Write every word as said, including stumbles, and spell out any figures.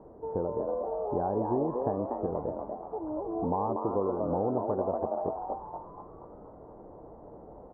ಹೇಳಿದೆ. ಯಾರಿಗೂ ಥ್ಯಾಂಕ್ಸ್ ಹೇಳಿದೆ. ಮಾತುಗಳು ಮೌನ ಪಡೆದ ಹೊತ್ತು.